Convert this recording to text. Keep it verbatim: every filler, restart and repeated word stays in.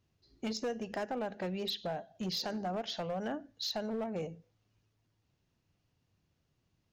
És dedicat a l'arquebisbe i sant de Barcelona, Sant Oleguer.